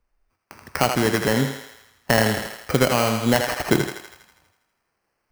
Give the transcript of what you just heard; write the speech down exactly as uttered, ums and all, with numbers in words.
copy it again, and put it on the next boot.